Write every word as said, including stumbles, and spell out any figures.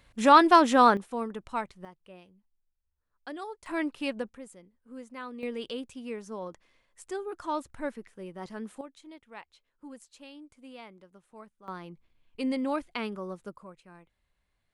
Jean Valjean formed a part of that gang. An old turnkey of the prison, who is now nearly eighty years old, still recalls perfectly that unfortunate wretch who was chained to the end of the fourth line in the north angle of the courtyard.